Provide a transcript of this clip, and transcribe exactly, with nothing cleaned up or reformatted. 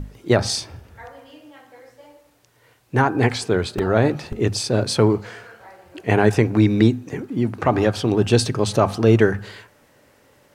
Yes. Are we meeting on Thursday? Not next Thursday, right? It's uh, so, and I think we meet, you probably have some logistical stuff later.